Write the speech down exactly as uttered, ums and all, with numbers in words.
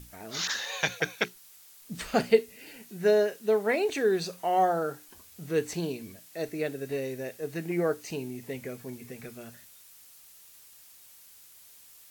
Island. But the the Rangers are the team at the end of the day, that the New York team you think of when you think of a